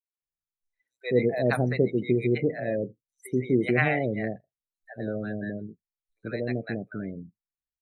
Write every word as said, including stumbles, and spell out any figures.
คือเอ่อทำเสร็จอีกทีคือที่เอ่อตีสี่ตีห้าอย่างเงี้ยอะไรประมาณนั้นก็เลยหนักๆหน่อย